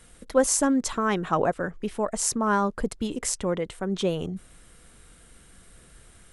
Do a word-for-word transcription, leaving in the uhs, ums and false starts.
It was some time, however, before a smile could be extorted from Jane.